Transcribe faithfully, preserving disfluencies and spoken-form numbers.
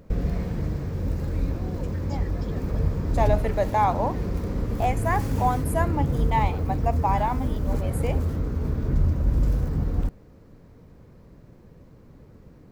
चलो फिर बताओ, ऐसा कौन सा महीना है, मतलब बारह महीनों में से